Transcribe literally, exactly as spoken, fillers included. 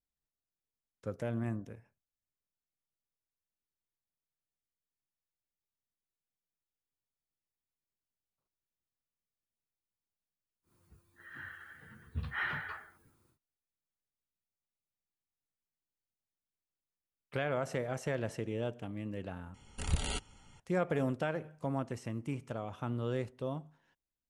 Totalmente. Claro, hace, hace a la seriedad también de la... Te iba a preguntar cómo te sentís trabajando de esto,